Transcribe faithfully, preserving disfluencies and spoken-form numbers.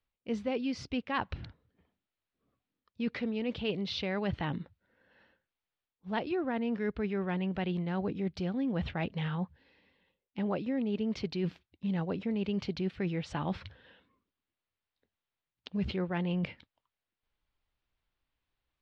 is that you speak up. You communicate and share with them. Let your running group or your running buddy know what you're dealing with right now and what you're needing to do, you know, what you're needing to do for yourself with your running